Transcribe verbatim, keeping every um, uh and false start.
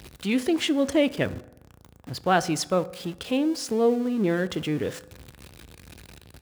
Do you think she will take him?" As Blasey spoke, he came slowly nearer to Judith.